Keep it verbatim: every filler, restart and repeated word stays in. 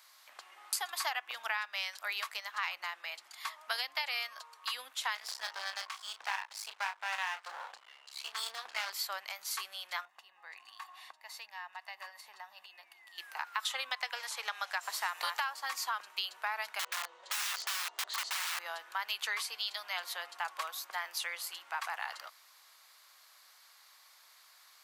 Sa masarap yung ramen or yung kinakain namin, maganda rin yung chance na to na nagkita si Papa Rado, si Ninong Nelson, and si Ninang Kimberly. Kasi nga, matagal na silang hindi nagkikita. Actually, matagal na silang magkakasama. two thousand something, parang ganun. Yun, manager si Ninong Nelson, tapos dancer si Papa Rado.